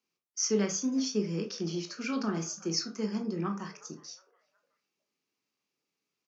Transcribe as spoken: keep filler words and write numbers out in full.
Cela signifierait qu'ils vivent toujours dans la cité souterraine de l'Antarctique.